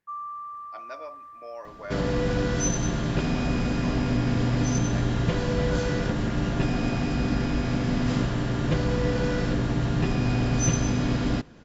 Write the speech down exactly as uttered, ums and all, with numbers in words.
I'm never more aware of